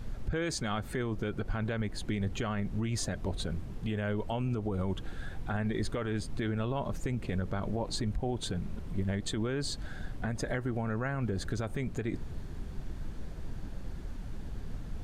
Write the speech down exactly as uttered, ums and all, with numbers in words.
Personally, I feel that the pandemic has been a giant reset button, you know, on the world, and it's got us doing a lot of thinking about what's important, you know, to us and to everyone around us, because I think that it